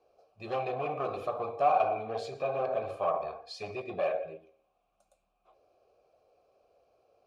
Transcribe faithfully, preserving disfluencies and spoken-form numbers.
Divenne membro di facoltà all'Università della California, sede di Berkeley.